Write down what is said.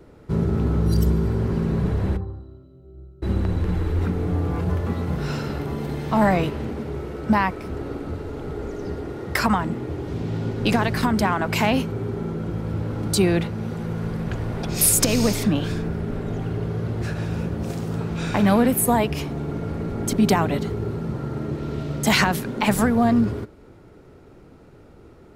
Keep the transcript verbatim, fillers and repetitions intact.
All right, Mac. Come on. You gotta calm down, okay? Dude. Stay with me. I know what it's like to be doubted. To have everyone